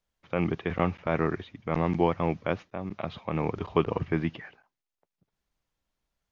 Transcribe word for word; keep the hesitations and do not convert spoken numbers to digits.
رفتن به تهران فرا رسید و من بارمو بستم از خانواده خداحافظی کردم.